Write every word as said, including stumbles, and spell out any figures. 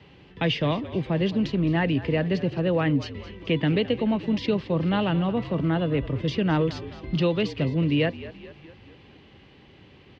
Això ho fa des d'un seminari creat des de fa deu anys, que també té com a funció fornar la nova fornada de professionals joves que algun dia